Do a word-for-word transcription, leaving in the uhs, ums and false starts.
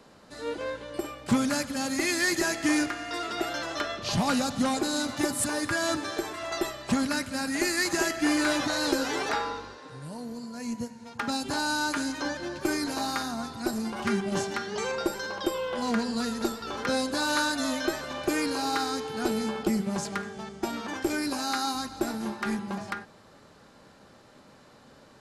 Ko'ylaklariga kiyib shoyat yonib ketsaydim, ko'ylaklariga kiyib lovullaydi badanim, ko'ylaklaring kiymasin. Lovullaydi badanim, ko'ylaklaring kiymasin.